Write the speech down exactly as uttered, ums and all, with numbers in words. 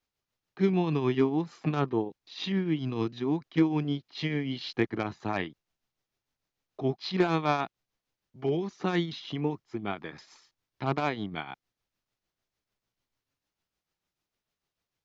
雲の様子など周囲の状況に注意してください。こちらは防災下妻です。ただいま。